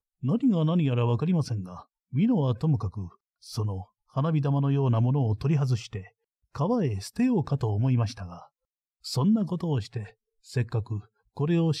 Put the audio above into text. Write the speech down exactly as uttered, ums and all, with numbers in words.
何が何やらわかりませんが、ミノはともかく、その花火玉のようなものを取り外して、川へ捨てようかと思いましたが、そんなことをして、せっかくこれを